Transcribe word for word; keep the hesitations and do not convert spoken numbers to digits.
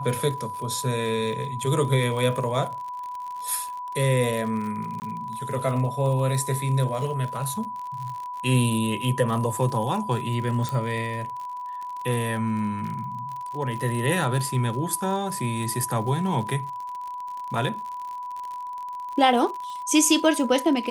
Perfecto, pues eh, yo creo que voy a probar. Eh, yo creo que a lo mejor este fin de o algo me paso y, y te mando foto o algo y vemos a ver. em, bueno, y te diré a ver si me gusta, si, si está bueno o qué, ¿vale? Claro, sí, sí, por supuesto, me